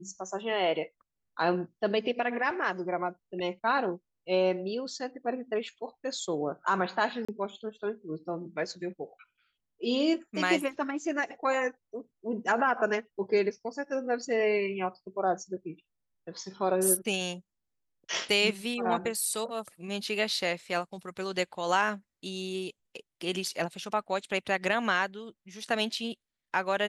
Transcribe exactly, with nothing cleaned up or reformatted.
de passagem aérea. Aí, também tem para Gramado. Gramado também é caro. É mil cento e quarenta e três por pessoa. Ah, mas taxas e impostos não estão inclusos, então vai subir um pouco. E tem mas... que ver também se, qual é a data, né? Porque eles com certeza devem ser em alta temporada, isso daqui. Deve ser fora. Sim. Teve uma pessoa, minha antiga chefe, ela comprou pelo Decolar e eles, ela fechou o pacote para ir para Gramado justamente agora